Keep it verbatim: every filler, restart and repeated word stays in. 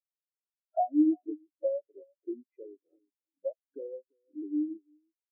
kindly father and children, doctor, Louis,